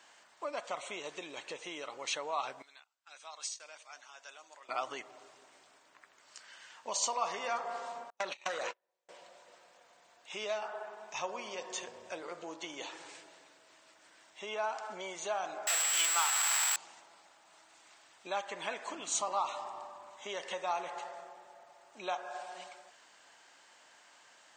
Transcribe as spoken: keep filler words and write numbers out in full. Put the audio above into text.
وذكر فيه أدلة كثيرة وشواهد من آثار السلف عن هذا الأمر العظيم. والصلاة هي الحياة، هي هوية العبودية، هي ميزان الإيمان. لكن هل كل صلاة هي كذلك؟ لا.